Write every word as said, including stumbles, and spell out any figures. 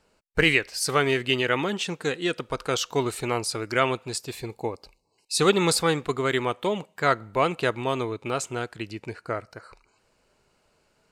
Привет, с вами Евгений Романченко, и это подкаст школы финансовой грамотности Финкод. Сегодня мы с вами поговорим о том, как банки обманывают нас на кредитных картах.